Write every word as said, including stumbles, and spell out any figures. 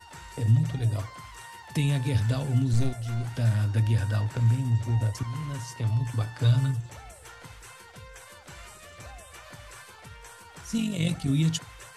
É muito legal. Tem a Gerdau, o Museu de, da, da Gerdau também, o Museu das Minas, que é muito bacana. Sim, é que eu ia te